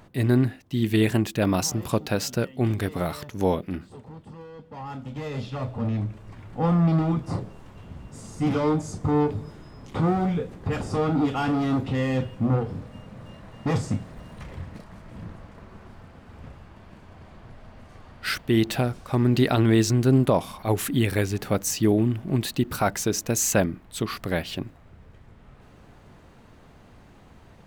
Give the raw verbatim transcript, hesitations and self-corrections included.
PolizistInnen, die während der Massenproteste umgebracht wurden. Später kommen die Anwesenden doch auf ihre Situation und die Praxis des S E M zu sprechen.